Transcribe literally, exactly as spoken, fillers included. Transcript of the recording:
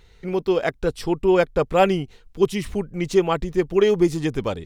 মতো একটা ছোট একটা প্রাণী পঁচিশ ফুট নিচে মাটিতে পড়েও বেঁচে যেতে পারে।